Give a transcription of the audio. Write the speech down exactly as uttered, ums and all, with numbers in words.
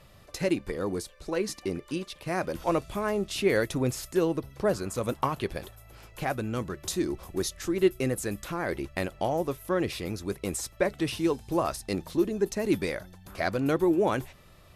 Teddy Bear was placed in each cabin on a pine chair to instill the presence of an occupant. Cabin number two was treated in its entirety and all the furnishings with Inspector Shield Plus, including the teddy bear. Cabin number one